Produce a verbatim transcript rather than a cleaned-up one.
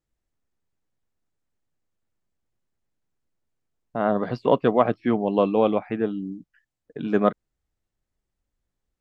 انا بحسه اطيب واحد فيهم والله، اللي هو الوحيد ال- اللي